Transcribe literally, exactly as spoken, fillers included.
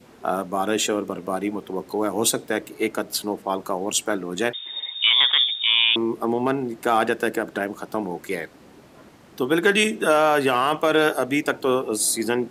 बारिश और बर्फबारी मुतवक्को है। हो सकता है कि एक आध स्नोफॉल का और स्पेल हो जाए। अमूमन कहा जाता है कि अब टाइम ख़त्म हो गया है। तो बिल्कुल जी, यहाँ पर अभी तक तो सीज़न